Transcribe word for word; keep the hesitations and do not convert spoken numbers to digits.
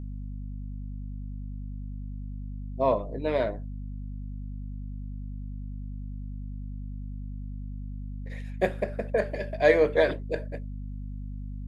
اه انما ايوه فعلا.